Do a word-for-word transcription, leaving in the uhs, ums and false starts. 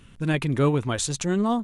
Then I can go with my sister-in-law?